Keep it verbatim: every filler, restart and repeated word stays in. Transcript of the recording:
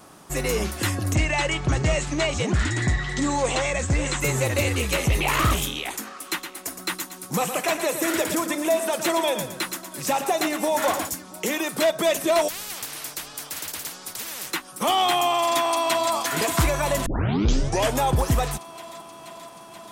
Did I reach my destination? You had a sense of dedication. Yeah. Master contest in the building, ladies and gentlemen. J'attends over. Il est bébé de. Oh! Let's go.